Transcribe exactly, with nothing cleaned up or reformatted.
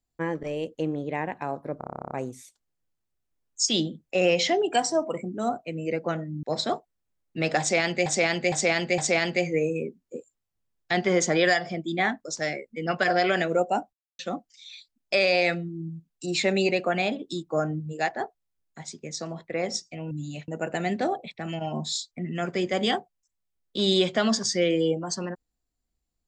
de emigrar a otro país? Sí, eh, yo en mi caso, por ejemplo, emigré con mi esposo. Me casé antes, casé antes, casé antes, casé antes de, de- antes de salir de Argentina, o sea, de, de no perderlo en Europa, yo. Eh, y yo emigré con él y con mi gata, así que somos tres en un mi departamento. Estamos en el norte de Italia y estamos hace más o menos